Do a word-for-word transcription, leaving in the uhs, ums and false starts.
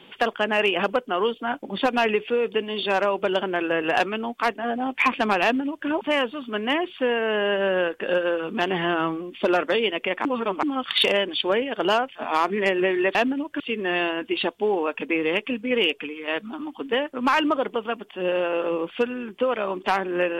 في القنارية هبطنا روسنا وصلنا لفو بدنا نجارة وبلغنا الأمن وقعدنا بحثنا مع الأمن وكهو فيها زوز من الناس آه آه معناها في الأربعين كاك وهرم خشان شوية غلاف عاملين الأمن وكاسين دي شابو كبير هيك البيريك اللي من قدام مع المغرب بالضبط آه في الدورة متاع